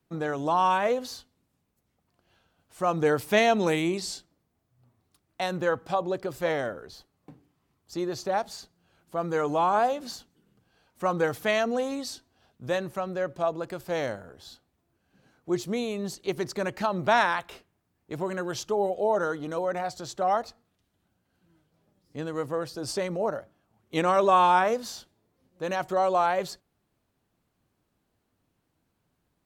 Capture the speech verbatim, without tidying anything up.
from their lives, from their families, and their public affairs. See the steps? From their lives, from their families, then from their public affairs. Which means if it's going to come back, if we're going to restore order, you know where it has to start? In the reverse, the same order. In our lives, then after our lives,